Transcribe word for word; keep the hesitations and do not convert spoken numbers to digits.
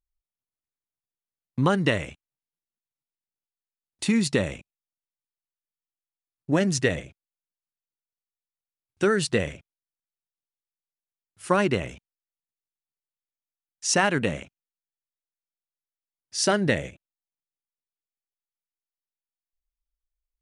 Monday, Tuesday, Wednesday, Thursday, Friday, Saturday, Sunday.